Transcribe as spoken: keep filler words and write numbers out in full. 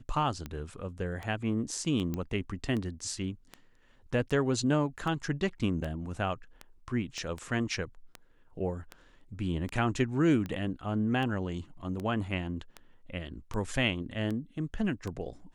positive of their having seen what they pretended to see, that there was no contradicting them without breach of friendship, or being accounted rude and unmannerly on the one hand, and profane and impenetrable